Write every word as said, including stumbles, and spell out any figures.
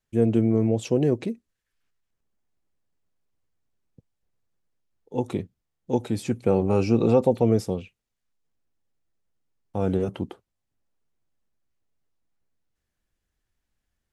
viens de me mentionner, ok? Ok. Ok, super. Bah, je- j'attends ton message. Allez, à toute.